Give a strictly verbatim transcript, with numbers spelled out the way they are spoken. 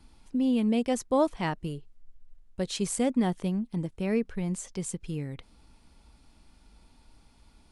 me and make us both happy." But she said nothing, and the fairy prince disappeared.